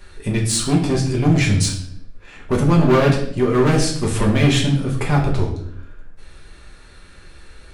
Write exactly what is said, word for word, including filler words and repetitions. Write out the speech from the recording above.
in its sweetest illusions. With one word, you arrest the formation of capital.